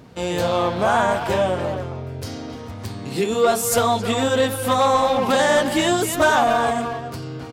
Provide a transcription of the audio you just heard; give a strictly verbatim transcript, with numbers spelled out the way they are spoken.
You're my girl. You are so beautiful when you smile.